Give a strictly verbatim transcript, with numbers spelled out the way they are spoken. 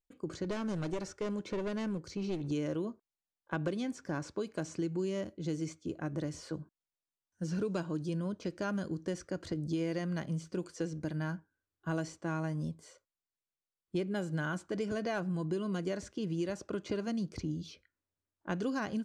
Sbírku předáme Maďarskému Červenému kříži v Děru a brněnská spojka slibuje, že zjistí adresu. Zhruba hodinu čekáme u Teska před Děrem na instrukce z Brna, ale stále nic. Jedna z nás tedy hledá v mobilu maďarský výraz pro Červený kříž a druhá